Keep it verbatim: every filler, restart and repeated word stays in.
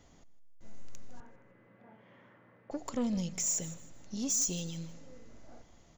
кукрыниксы есенин